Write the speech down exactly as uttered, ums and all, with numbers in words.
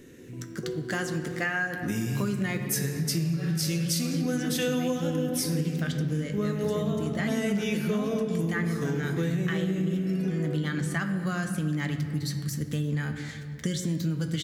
като го казвам така, кой знае дали това ще бъде последното издание, но изданията на Айми, на Биляна Савова, семинарите, които са посветени на търсенето на вътрешната